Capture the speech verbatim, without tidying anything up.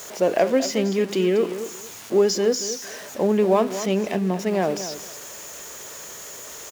that everything you deal with is only one thing and nothing else.